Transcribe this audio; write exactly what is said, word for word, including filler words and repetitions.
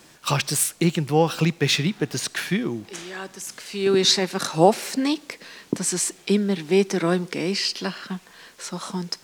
Kannst du das irgendwo ein bisschen beschreiben, das Gefühl? Ja, das Gefühl ist einfach Hoffnung, dass es immer wieder auch im Geistlichen so passieren